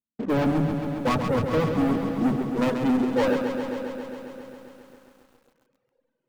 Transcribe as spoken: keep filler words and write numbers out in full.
Home was associated with Latin poets.